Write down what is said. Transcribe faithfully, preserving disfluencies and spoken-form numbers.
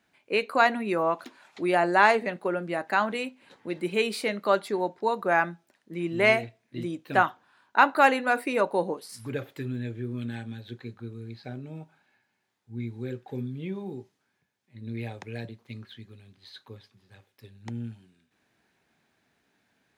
Equa, New York. We are live in Columbia County with the Haitian Cultural Program, Lile Litan. I'm Colleen Murphy, your co-host. Good afternoon, everyone. I'm Azuke Gregory Sano. We welcome you, and we have a lot of things we're going to discuss this afternoon.